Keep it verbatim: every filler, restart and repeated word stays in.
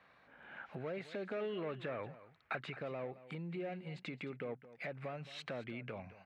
वाइसागल लजआव आथिखालाव Indian institute of advance study दं।